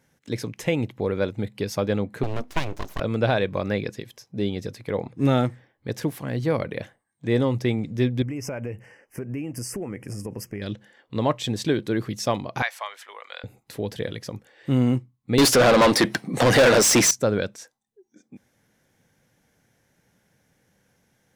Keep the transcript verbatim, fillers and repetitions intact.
liksom tänkt på det väldigt mycket så hade jag nog kunnat tänkt att men det här är bara negativt. Det är inget jag tycker om. Nej. Men jag tror fan jag gör det. Det är någonting, det, det blir så här, det, för det är inte så mycket som står på spel. Och när matchen är slut då är det skitsamma. Nej fan, vi förlorar med två tre liksom. Mm. Men just det här när man typ, man gör den här sista, du vet.